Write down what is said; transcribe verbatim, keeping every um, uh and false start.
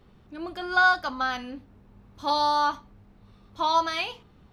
งั้นมึงก็เลิกกับมันพอพอไหม